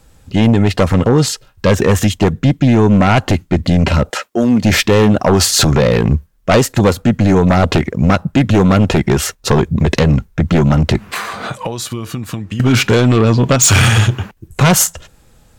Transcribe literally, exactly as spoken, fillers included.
gehen nämlich davon aus, dass er sich der Bibliomatik bedient hat, um die Stellen auszuwählen. Weißt du, was Bibliomatik, Ma- Bibliomantik ist? Sorry, mit N, Bibliomantik. Auswürfen von Bibelstellen oder sowas? Passt.